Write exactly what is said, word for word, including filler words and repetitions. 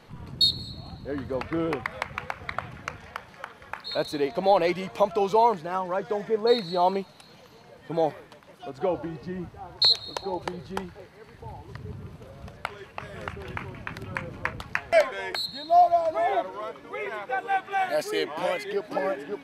There you go, good. That's it, come on, A D, pump those arms now, right? Don't get lazy on me. Come on, let's go, B G. Let's go, B G. Get low down there. That's it, punch, good punch, good